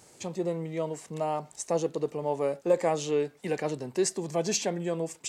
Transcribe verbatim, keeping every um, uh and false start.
pięćdziesiąt jeden milionów na staże podyplomowe lekarzy i lekarzy dentystów, dwadzieścia milionów